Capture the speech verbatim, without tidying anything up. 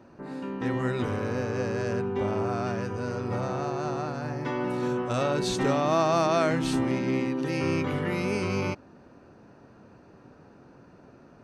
They were led by the light, a star sweetly green.